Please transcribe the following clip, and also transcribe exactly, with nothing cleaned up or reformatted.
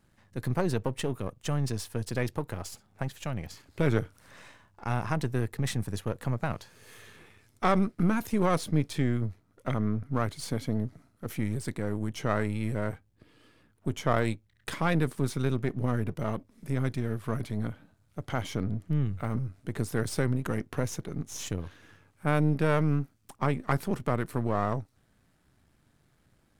The composer, Bob Chilcott, joins us for today's podcast. Thanks for joining us. Pleasure. Uh, how did the commission for this work come about? Um, Matthew asked me to um, write a setting a few years ago, which I, uh, which I kind of was a little bit worried about, the idea of writing a, a passion, mm. um, because there are so many great precedents. Sure. And um, I, I thought about it for a while.